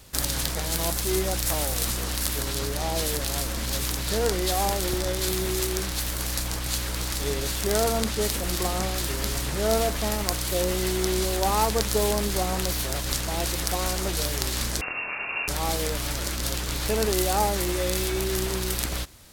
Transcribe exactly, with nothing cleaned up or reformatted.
Cannot be a poem. It's sure I'm sick and blinded, and here I cannot stay. Oh, I would go and drown myself if I could find a way. R E A, R E A.